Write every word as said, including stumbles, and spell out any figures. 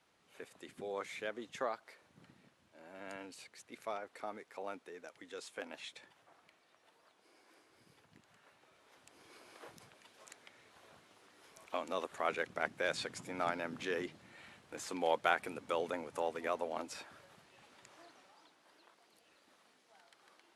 fifty-four Chevy truck, and sixty-five Comet Calente that we just finished. Oh, another project back there, sixty-nine M G. There's some more back in the building with all the other ones.